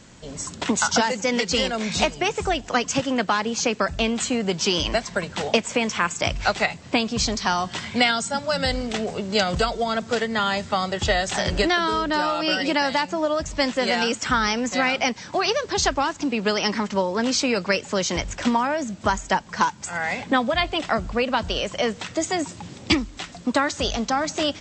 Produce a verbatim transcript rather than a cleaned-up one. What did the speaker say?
It's just uh, the, in the, the jean. It's basically like taking the body shaper into the jean. That's pretty cool. It's fantastic. Okay. Thank you, Chantel. Now, some women, you know, don't want to put a knife on their chest and get uh, no, the boob no, job we, or you know, that's a little expensive yeah. in these times, yeah. right? And or even push-up bras can be really uncomfortable. Let me show you a great solution. It's Kamara's bust-up cups. All right. Now, what I think are great about these is this is Darcy, and Darcy